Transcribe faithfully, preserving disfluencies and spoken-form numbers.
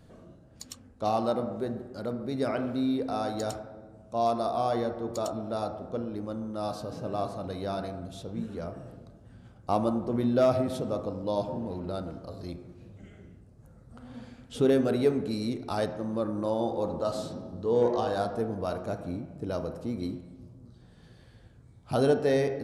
क़ाल rabbi rabbi जअल्ली आया क़ाल आयतुका अल्ला तुकल्लिमन्नास सलासा लयालिन सविय्या आमन्तु बिल्लाहि सदक़ल्लाहु मौलानल अज़ीम। सूरह मरियम की आयत नंबर नौ और दस दो आयात मुबारका की तिलावत की गई। हज़रत